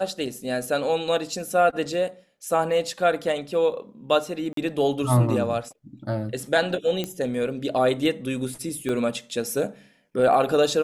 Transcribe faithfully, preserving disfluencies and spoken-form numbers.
değilsin. Yani sen onlar için sadece sahneye çıkarken ki o bataryayı biri doldursun diye Anladım. varsın. Evet. Ben de onu istemiyorum. Bir aidiyet duygusu istiyorum açıkçası. Böyle arkadaşlarım